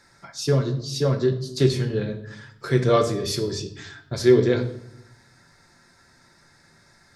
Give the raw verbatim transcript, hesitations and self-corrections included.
希望这希望这这群人可以得到自己的休息。那所以我觉得